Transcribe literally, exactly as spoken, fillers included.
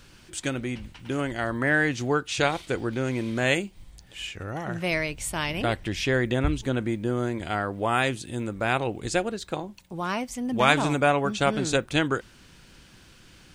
It's going to be doing our marriage workshop that we're doing in May. Sure are. Very exciting. Doctor Sherry Denham's going to be doing our Wives in the Battle. Is that what it's called? Wives in the Wives Battle. Wives in the Battle workshop mm-hmm. in September.